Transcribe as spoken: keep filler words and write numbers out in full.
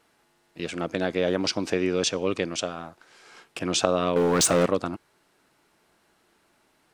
Y es una pena que hayamos concedido ese gol que nos ha, que nos ha dado esta derrota, ¿no?